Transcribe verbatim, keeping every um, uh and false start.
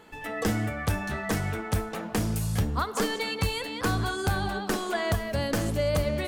I'm tuning in on the local F M stereo.